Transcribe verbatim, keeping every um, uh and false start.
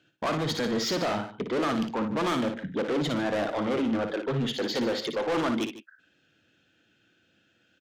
Arvestades seda, et elanikkond vananeb ja pensionäre on erinevatel põhjustel sellest juba kolmandik,